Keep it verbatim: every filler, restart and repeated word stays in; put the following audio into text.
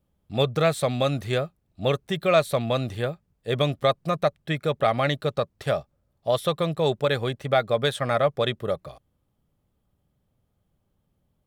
ମୁଦ୍ରା ସମ୍ବନ୍ଧୀୟ, ମୂର୍ତ୍ତିକଳା ସମ୍ବନ୍ଧୀୟ ଏବଂ ପ୍ରତ୍ନତାତ୍ତ୍ୱିକ ପ୍ରାମାଣିକ ତଥ୍ୟ ଅଶୋକଙ୍କ ଉପରେ ହୋଇଥିବା ଗବେଷଣାର ପରିପୂରକ ।